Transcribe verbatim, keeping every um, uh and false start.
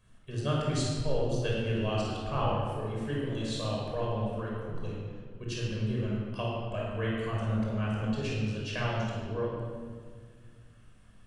It is not to be supposed that he had lost his power, for he frequently solved problems very quickly, which had been given up by great continental mathematicians as a challenge to the world.